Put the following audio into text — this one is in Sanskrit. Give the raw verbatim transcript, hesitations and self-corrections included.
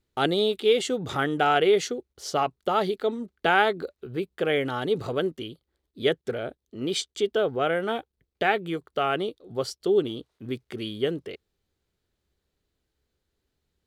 अनेकेषु भाण्डारेषु साप्ताहिकं ट्याग् विक्रयणानि भवन्ति, यत्र निश्चितवर्णट्याग्युक्तानि वस्तूनि विक्रीयन्ते।